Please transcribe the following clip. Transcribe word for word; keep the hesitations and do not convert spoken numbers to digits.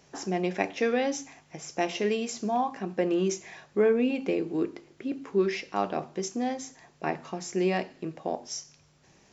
Manufacturers, especially small companies, worry they would be pushed out of business by costlier imports.